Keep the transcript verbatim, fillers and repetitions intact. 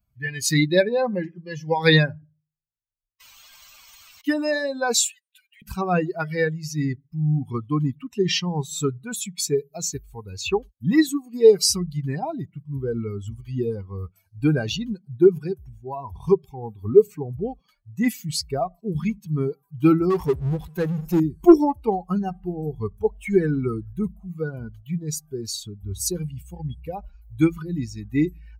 Bien essayé derrière, mais, mais je vois rien. Quelle est la suite du travail à réaliser pour donner toutes les chances de succès à cette fondation? Les ouvrières sanguinéas, les toutes nouvelles ouvrières de la Gine, devraient pouvoir reprendre le flambeau des FUSCA au rythme de leur mortalité. Pour autant, un apport ponctuel de couvain d'une espèce de Cerviformica devrait les aider